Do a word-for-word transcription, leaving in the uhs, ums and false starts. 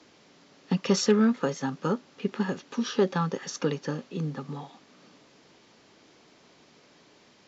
At Caceres, for example, people have pushed her down the escalator in the mall.